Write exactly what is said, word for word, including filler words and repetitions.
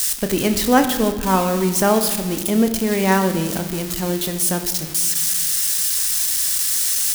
but the intellectual power results from the immateriality of the intelligent substance.